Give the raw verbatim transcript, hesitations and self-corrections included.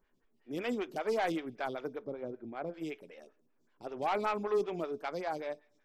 நினைவு கதையாகிவிட்டால் அதுக்கு பிறகு அதுக்கு மறதியே கிடையாது. அது வாழ்நாள் முழுவதும் அது கதையாக